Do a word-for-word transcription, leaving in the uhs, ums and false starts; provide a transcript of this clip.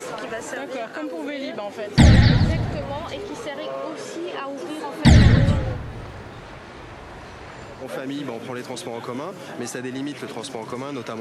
Qui va servir. D'accord, comme pour Vélib en fait. Exactement, et qui sert aussi à ouvrir en fait la maison. En famille, ben, on prend les transports en commun, mais ça délimite le transport en commun, notamment.